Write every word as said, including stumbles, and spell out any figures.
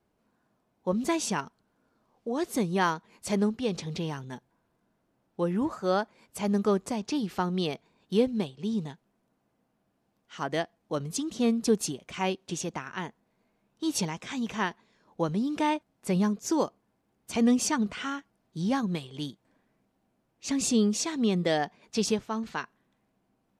我们在想，我怎样才能变成这样呢？我如何才能够在这一方面也美丽呢？好的，我们今天就解开这些答案，一起来看一看我们应该怎样做才能像她一样美丽。相信下面的这些方法